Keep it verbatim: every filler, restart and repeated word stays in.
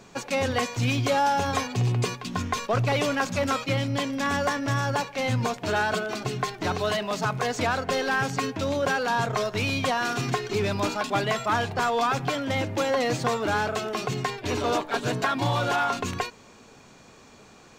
Es que les chilla, porque hay unas que no tienen nada, nada que mostrar. Ya podemos apreciar de la cintura a la rodilla y vemos a cuál le falta o a quién le puede sobrar. En todo caso esta moda